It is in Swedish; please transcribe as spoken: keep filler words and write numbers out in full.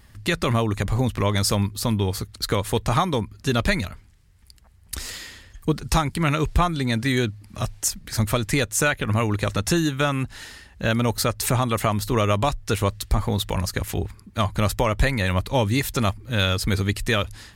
ett av de här olika pensionsbolagen som, som då ska få ta hand om dina pengar. Och tanken med den här upphandlingen, det är ju att liksom kvalitetssäkra de här olika alternativen, eh, men också att förhandla fram stora rabatter så att pensionsspararna ska få ja, kunna spara pengar genom att avgifterna eh, som är så viktiga